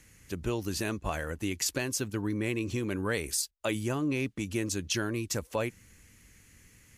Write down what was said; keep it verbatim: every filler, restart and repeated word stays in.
To build his empire at the expense of the remaining human race, a young ape begins a journey to fight